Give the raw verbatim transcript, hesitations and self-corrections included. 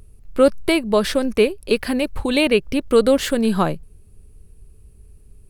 প্রত্যেক বসন্তে এখানে ফুলের একটি প্রদর্শনী হয়।